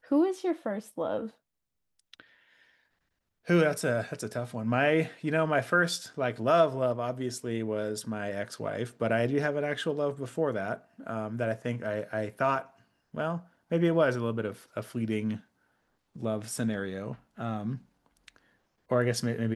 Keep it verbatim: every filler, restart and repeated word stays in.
Who is your first love? Ooh, that's a that's a tough one. My, you know, my first like love, love obviously was my ex-wife, but I do have an actual love before that. Um, that I think I I thought, well, maybe it was a little bit of a fleeting love scenario. Um, or I guess maybe, maybe